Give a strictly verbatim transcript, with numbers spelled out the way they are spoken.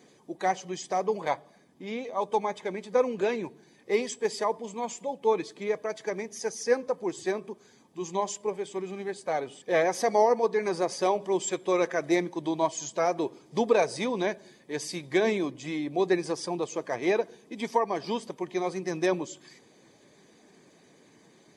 o caixa do Estado honrar e automaticamente dar um ganho, em especial para os nossos doutores, que é praticamente sessenta por cento dos nossos professores universitários. É, essa é a maior modernização para o setor acadêmico do nosso Estado, do Brasil, né? Esse ganho de modernização da sua carreira e de forma justa, porque nós entendemos